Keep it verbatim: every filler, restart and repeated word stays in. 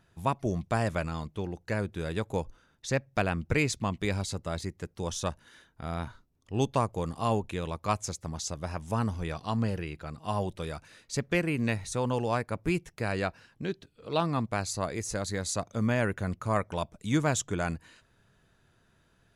vapun päivänä on tullut käytyä joko Seppälän Prisman pihassa tai sitten tuossa äh, Lutakon aukiolla katsastamassa vähän vanhoja Amerikan autoja. Se perinne, se on ollut aika pitkää ja nyt langan päässä on itse asiassa American Car Club Jyväskylän